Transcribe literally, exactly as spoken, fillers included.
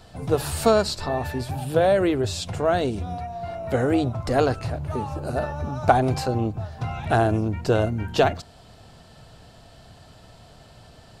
The first half is very restrained, very delicate with uh, Banton and um, Jackson.